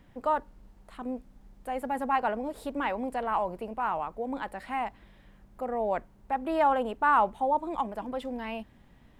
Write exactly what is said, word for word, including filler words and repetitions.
ก็ทำใจสบายๆก่อนแล้วมึงก็คิดใหม่ว่ามึงจะลาออกจริงเปล่าอ่ะกูว่ามึงอาจจะแค่โกรธแป๊บเดียวอะไรอย่างงี้เปล่าเพราะว่าเพิ่งออกมาจากห้องประชุมไง